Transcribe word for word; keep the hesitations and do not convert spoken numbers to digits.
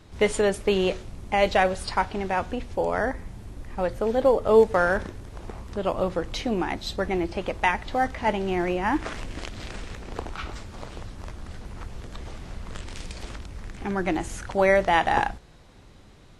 This was the edge I was talking about before, how it's a little over, a little over too much. We're going to take it back to our cutting area. And we're going to square that up.